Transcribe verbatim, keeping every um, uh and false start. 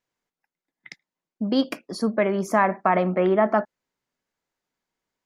Vic supervisar para impedir ataques.